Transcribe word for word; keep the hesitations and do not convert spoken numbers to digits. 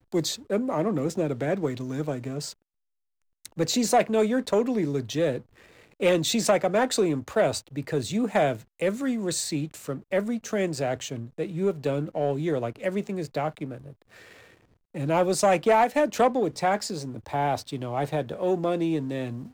which, um, I don't know, it's not a bad way to live, I guess. But she's like, no, you're totally legit. And she's like, I'm actually impressed because you have every receipt from every transaction that you have done all year. Like everything is documented. And I was like, yeah, I've had trouble with taxes in the past. You know, I've had to owe money and then